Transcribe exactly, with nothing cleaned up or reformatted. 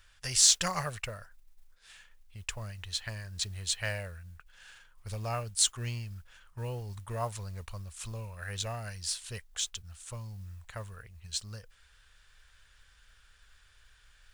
They starved her. He twined his hands in his hair and, with a loud scream, rolled grovelling upon the floor, his eyes fixed and the foam covering his lip.